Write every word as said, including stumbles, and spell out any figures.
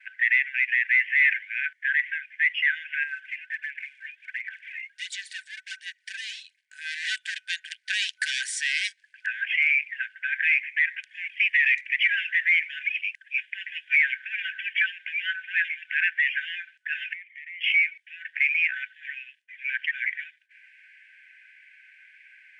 interesările rezerve care sunt special ținute pentru locuri de case. Deci este vorba de trei loturi pentru trei case. Da, și exact, dacă expertul consideră special de trei familii, nu pot locui acolo, atunci automat se hotără deja că avem și vor primi acolo în același loc.